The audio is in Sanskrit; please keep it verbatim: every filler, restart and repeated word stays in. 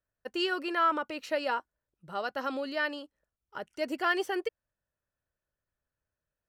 प्रतियोगिनाम् अपेक्षया भवतः मूल्यानि अत्यधिकानि सन्ति।